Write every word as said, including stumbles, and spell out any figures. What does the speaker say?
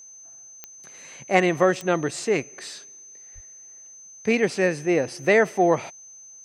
And in verse number six, Peter says this, therefore,